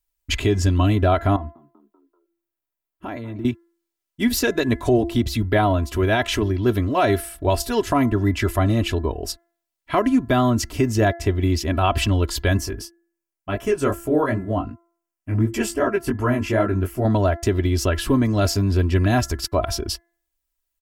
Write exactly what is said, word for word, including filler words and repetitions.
rich kids and money dot com. Hi, Andy. You've said that Nicole keeps you balanced with actually living life while still trying to reach your financial goals. How do you balance kids' activities and optional expenses? My kids are four and one, and we've just started to branch out into formal activities like swimming lessons and gymnastics classes.